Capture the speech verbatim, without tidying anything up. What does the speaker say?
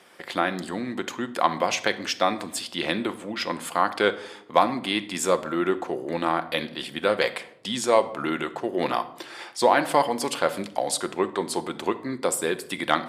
der kleinen Jungen betrübt am Waschbecken stand und sich die Hände wusch und fragte, wann geht dieser blöde Corona endlich wieder weg? Dieser blöde Corona. So einfach und so treffend ausgedrückt und so bedrückend, dass selbst die Gedanken